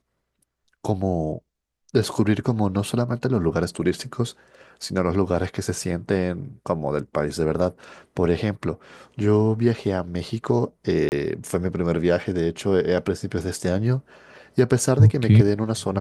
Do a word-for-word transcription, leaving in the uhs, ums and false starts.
como descubrir como no solamente los lugares turísticos, sino los lugares que se sienten como del país de verdad. Por ejemplo, yo viajé a México, eh, fue mi primer viaje, de hecho, eh, a principios de este año, y a pesar de que Ok. me quedé en una zona